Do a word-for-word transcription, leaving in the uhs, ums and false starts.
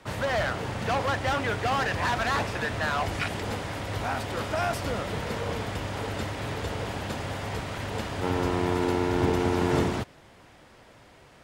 There! Don't let down your guard and have an accident now! Faster, faster!